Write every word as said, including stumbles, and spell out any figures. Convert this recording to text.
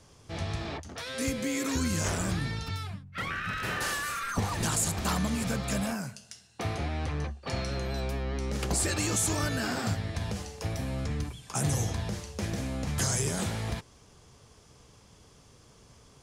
Di biro yan. Nasa tamang edad ka na. Seryosohan na. Ano? Kaya?